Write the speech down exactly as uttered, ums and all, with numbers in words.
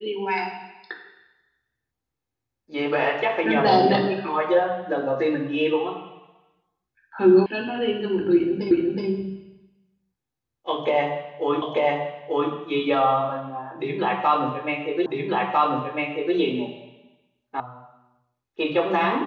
liên quan. Vậy bà chắc phải Nên nhờ bà người giải thích coi chứ, lần đầu tiên mình nghe luôn á. ừ đó nó liên xong rồi tôi dẫn thêm. Ok. Ok. Ủa vậy giờ mình à, điểm lại coi mình phải mang theo cái gì nè. Kem chống nắng,